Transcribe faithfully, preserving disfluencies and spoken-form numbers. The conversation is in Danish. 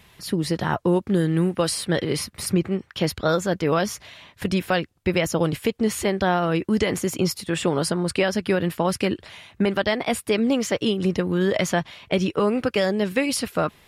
forsamlingshuse, der er åbnet nu, hvor smitten kan sprede sig. Det er jo også, fordi folk bevæger sig rundt i fitnesscentre og i uddannelsesinstitutioner, som måske også har gjort en forskel. Men hvordan er stemningen så egentlig derude? Altså, er de unge på gaden nervøse for